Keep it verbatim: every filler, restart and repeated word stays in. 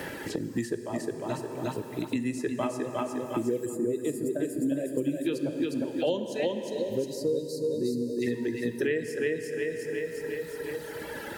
Dice Pablo, y dice Pablo, que yo recibí, eso está en primera de Corintios capítulo once, versos veintitrés,